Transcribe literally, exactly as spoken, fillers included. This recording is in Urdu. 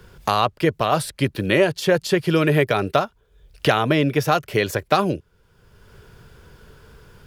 آپ کے پاس کتنے اچھے اچھے کھلونے ہیں کانتا۔ کیا میں ان کے ساتھ کھیل سکتا ہوں؟